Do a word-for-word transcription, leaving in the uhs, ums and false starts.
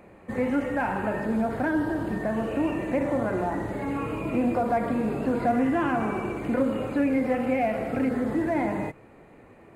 Pero sta, fino a pranzo, ti stavo tu per correre. In cosa qui tu stavi là, tu in esercito, preso diverso.